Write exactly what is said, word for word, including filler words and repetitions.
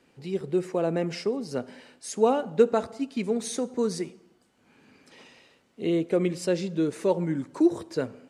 dire deux fois la même chose, soit deux parties qui vont s'opposer. Et comme il s'agit de formules courtes,